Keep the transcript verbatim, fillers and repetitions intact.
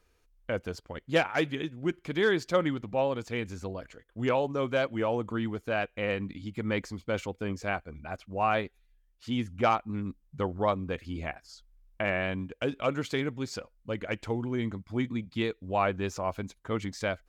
at this point. Yeah, I with Kadarius Toney with the ball in his hands is electric. We all know that. We all agree with that, and he can make some special things happen. That's why he's gotten the run that he has, and understandably so. Like, I totally and completely get why this offensive coaching staff